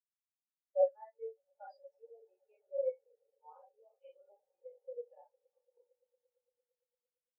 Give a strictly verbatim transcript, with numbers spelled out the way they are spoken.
Fernández falleció en diciembre de ese mismo año en un accidente de tránsito.